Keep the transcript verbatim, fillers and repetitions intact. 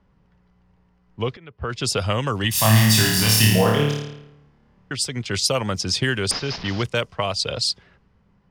Looking to purchase a home or refinance your existing mortgage? Signature Settlements is here to assist you with that process.